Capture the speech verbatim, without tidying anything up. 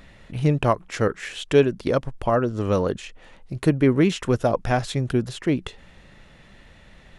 Hintock Church stood at the upper part of the village and could be reached without passing through the street.